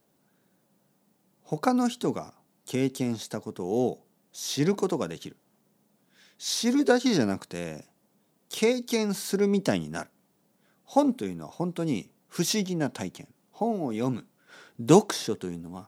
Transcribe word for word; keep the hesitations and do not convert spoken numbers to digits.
他の人が経験したことを知ることができる。知るだけじゃなくて経験するみたいになる。本というのは本当に不思議な体験。本を読む、読書というのは